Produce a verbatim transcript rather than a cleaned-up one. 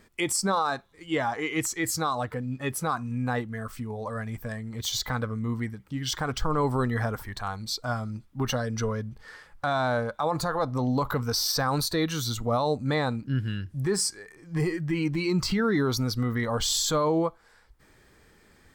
it's not, yeah, it's it's not like a, it's not nightmare fuel or anything. It's just kind of a movie that you just kind of turn over in your head a few times, um, which I enjoyed. Uh, I want to talk about the look of the sound stages as well. Man, mm-hmm. this the, the the interiors in this movie are so